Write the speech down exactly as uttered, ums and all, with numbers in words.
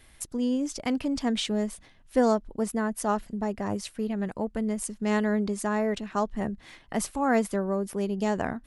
Displeased and contemptuous, Philip was not softened by Guy's freedom and openness of manner and desire to help him as far as their roads lay together.